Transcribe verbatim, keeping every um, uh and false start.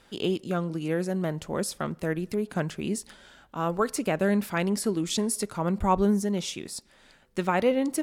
Eight young leaders and mentors from thirty-three countries uh, work together in finding solutions to common problems and issues. Divided into